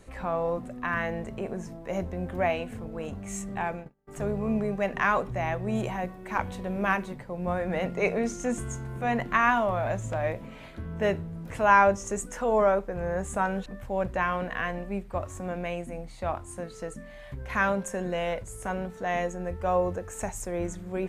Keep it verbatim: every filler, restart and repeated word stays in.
Cold, and it was it had been grey for weeks. Um, so when we went out there, we had captured a magical moment. It was just for an hour or so. The clouds just tore open and the sun poured down, and we've got some amazing shots of just counter-lit sun flares and the gold accessories reef